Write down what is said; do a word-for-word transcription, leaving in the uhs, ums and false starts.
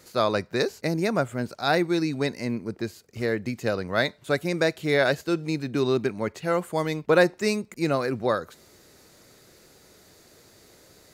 style like this. And yeah, my friends, I really went in with this hair detailing, right? So I came back here. I still need to do a little bit more terraforming, but I think, you know, it works.